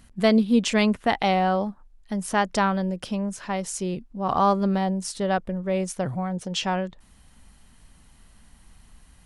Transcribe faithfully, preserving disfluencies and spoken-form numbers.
Then he drank the ale and sat down in the king's high seat, while all the men stood up and raised their horns and shouted,